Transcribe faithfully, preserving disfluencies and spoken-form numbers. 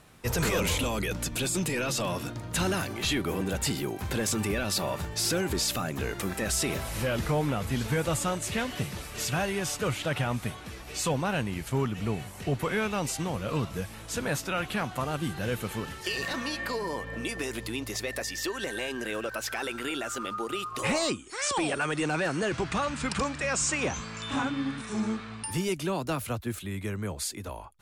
Körslaget presenteras av Talang tjugohundratio, presenteras av servicefinder punkt se. Välkomna till Bödasands camping, Sveriges största camping. Sommaren är i full blom och på Ölands norra udde semestrar camparna vidare för fullt. Hey amigo, nu behöver du inte svettas i solen längre och låta skallen grilla som en burrito. Hej! Spela med dina vänner på panfu punkt se. Vi är glada för att du flyger med oss idag.